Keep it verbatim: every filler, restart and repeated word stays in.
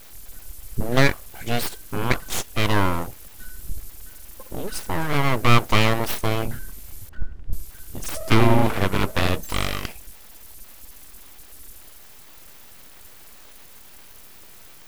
not produced much at all. Are you still having a bad day on this thing? It's still having a bad day.